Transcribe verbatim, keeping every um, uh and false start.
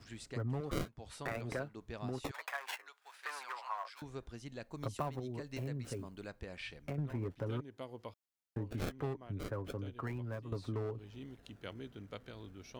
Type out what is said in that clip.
Jusqu'à quatre-vingts pour cent de leur salle d'opération, le professeur Jean Jouve préside la commission médicale d'établissement de la P H M. L'hôpital n'est pas reparti au régime normal. L'hôpital est sur le régime qui permet de ne pas perdre de chance.